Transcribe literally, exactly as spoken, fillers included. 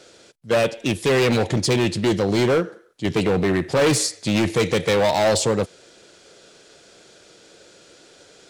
that Ethereum will continue to be the leader? Do you think it will be replaced? Do you think that they will all sort of